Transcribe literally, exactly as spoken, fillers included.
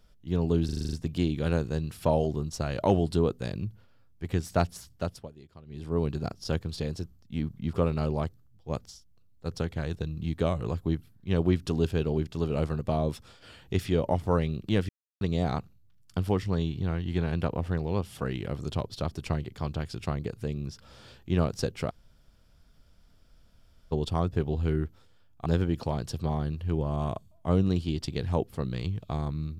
you're going to lose the gig. I don't then fold and say, oh, we'll do it then, because that's that's why the economy is ruined in that circumstance. It, you, you've got to know, like, well, that's that's okay, then you go. Like, we've, you know, we've delivered, or we've delivered over and above. If you're offering, you know, if you're running out, unfortunately, you know, you're going to end up offering a lot of free over-the-top stuff to try and get contacts, to try and get things, you know, et cetera. All the time with people who will never be clients of mine, who are only here to get help from me. Um,